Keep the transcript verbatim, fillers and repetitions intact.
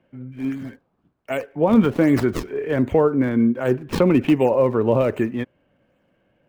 I, one of the things that's important, and I, so many people overlook it, you know,